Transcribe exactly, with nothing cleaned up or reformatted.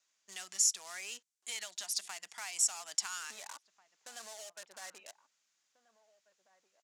know the story, it'll justify the price all the time. Yeah. Then they're more open to the idea.